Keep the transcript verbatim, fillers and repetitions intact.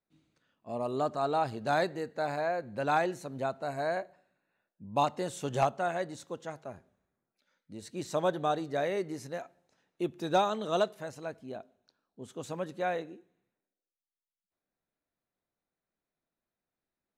اور اللہ تعالیٰ ہدایت دیتا ہے، دلائل سمجھاتا ہے، باتیں سجھاتا ہے جس کو چاہتا ہے، جس کی سمجھ ماری جائے، جس نے ابتداءً غلط فیصلہ کیا اس کو سمجھ کیا آئے گی؟